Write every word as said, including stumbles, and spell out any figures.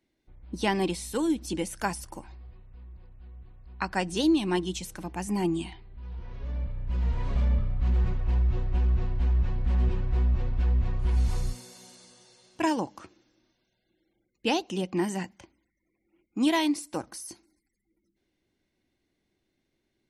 Я нарисую тебе сказку. Академия магического познания. Пролог. Пять лет назад. Нирайн Сторкс.